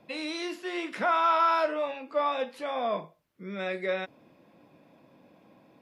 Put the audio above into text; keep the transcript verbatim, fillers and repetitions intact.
Isi karum kocho mega